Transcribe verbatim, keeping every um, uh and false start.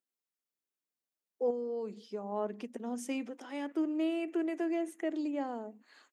ओह यार! कितना सही बताया तूने, तूने तो गेस कर लिया।